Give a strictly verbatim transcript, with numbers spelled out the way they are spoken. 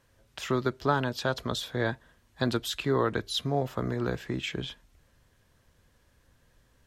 through the planet's atmosphere and obscured its more familiar features.